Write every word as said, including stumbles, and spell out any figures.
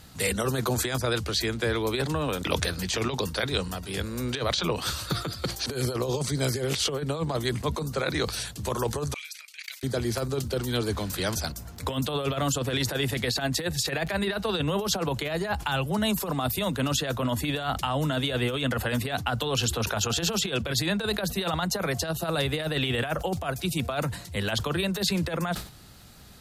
de enorme confianza del presidente del gobierno, lo que han dicho es lo contrario, más bien llevárselo. Desde luego financiar el P S O E no, más bien lo contrario. Por lo pronto le están descapitalizando en términos de confianza. Con todo, el varón socialista dice que Sánchez será candidato de nuevo salvo que haya alguna información que no sea conocida aún a día de hoy en referencia a todos estos casos. Eso sí, el presidente de Castilla-La Mancha rechaza la idea de liderar o participar en las corrientes internas